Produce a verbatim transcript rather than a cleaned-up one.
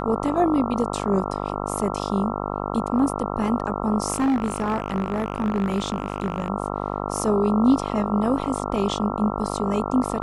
"Whatever may be the truth," said he, "it must depend upon some bizarre and rare combination of events, so we need have no hesitation in postulating such